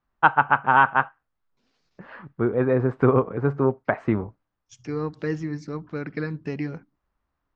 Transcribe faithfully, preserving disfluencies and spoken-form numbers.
Ese, ese estuvo, ese estuvo pésimo. Estuvo pésimo, estuvo peor que el anterior.